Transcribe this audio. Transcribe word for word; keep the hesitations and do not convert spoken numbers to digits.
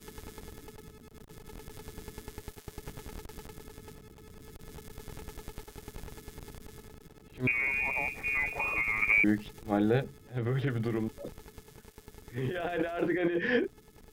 Şimdi büyük ihtimalle böyle bir durumda. Yani artık hani